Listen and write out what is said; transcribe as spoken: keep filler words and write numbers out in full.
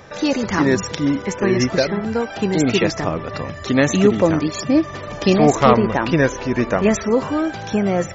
Kineski ritam. Én is ezt hallgatom. Kineski ritam. Słucham Kineski ritam. Ja słuchаю Kineski